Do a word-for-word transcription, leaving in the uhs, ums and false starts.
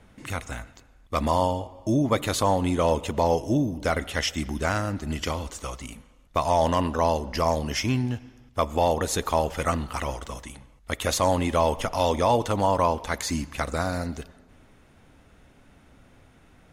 کردند و ما او و کسانی را که با او در کشتی بودند نجات دادیم و آنان را جانشین و وارث کافران قرار دادیم و کسانی را که آیات ما را تکذیب کردند